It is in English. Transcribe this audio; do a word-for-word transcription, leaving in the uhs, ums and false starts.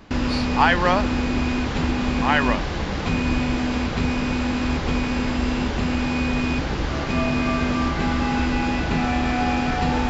Ira. Ira.